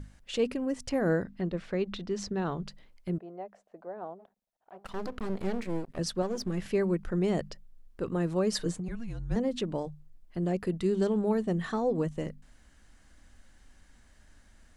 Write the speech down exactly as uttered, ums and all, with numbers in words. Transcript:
Shaken with terror and afraid to dismount and be next the ground, I called upon Andrew as well as my fear would permit, but my voice was nearly unmanageable, and I could do little more than howl with it.